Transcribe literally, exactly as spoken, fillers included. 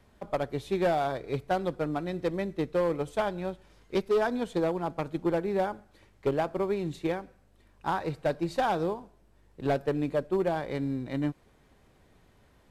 para que siga estando permanentemente todos los años. Este año se da una particularidad, que la provincia ha estatizado la tecnicatura en, en